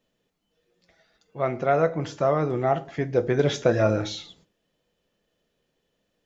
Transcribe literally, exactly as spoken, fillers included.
L'entrada constava d'un arc fet de pedres tallades.